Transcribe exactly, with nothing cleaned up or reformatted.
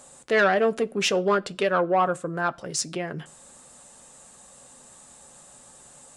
There, I don't think we shall want to get our water from that place again.